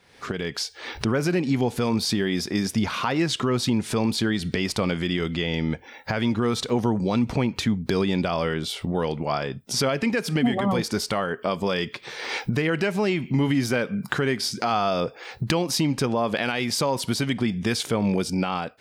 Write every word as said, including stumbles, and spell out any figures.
critics. The Resident Evil film series is the highest grossing film series based on a video game, having grossed over one point two billion dollars worldwide. So I think that's maybe oh, a good wow. place to start, of like, they are definitely movies that critics uh, don't seem to love. And I saw specifically this film was not